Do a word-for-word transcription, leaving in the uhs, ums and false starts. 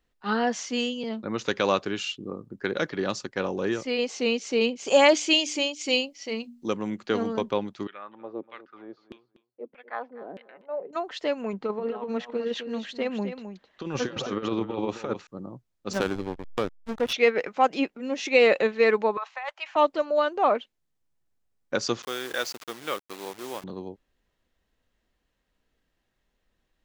Ah, sim. é. Lembras-te daquela atriz, da de cri a criança que era a Leia? Sim, sim, sim. Si é, sim, sim, sim, sim. Lembro-me que teve Eu um lembro. papel muito grande, mas a parte disso Eu por acaso não não não gostei muito, houve ali algumas coisas que não gostei muito. tu não Mas chegaste a ver a do Boba Fett, pois não? A não, série do Boba Fett? nunca cheguei a ver fal e não cheguei a ver o Boba Fett e falta-me o Andor. Essa foi essa foi melhor que a do Obi-Wan, a do